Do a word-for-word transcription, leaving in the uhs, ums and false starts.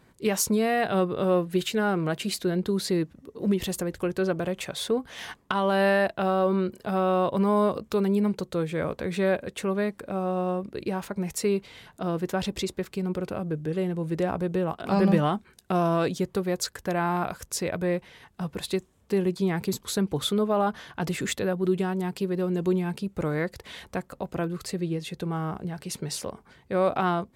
Jasně, většina mladších studentů si umí představit, kolik to zabere času, ale um, uh, ono to není jenom toto, že jo. Takže člověk, uh, já fakt nechci uh, vytvářet příspěvky jenom proto, aby byly, nebo videa, aby byla. Aby byla. Uh, je to věc, která chci, aby uh, prostě ty lidi nějakým způsobem posunovala a když už teda budu dělat nějaký video nebo nějaký projekt, tak opravdu chci vidět, že to má nějaký smysl. Jo, a